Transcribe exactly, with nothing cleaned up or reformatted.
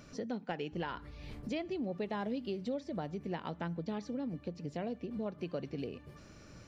से धक्का देथिला जेंती मोपेट आरोही के जोर से बाजिथिला आ तांको झारसुगुड़ा मुख्य चिकित्सालय भर्ती करथिले।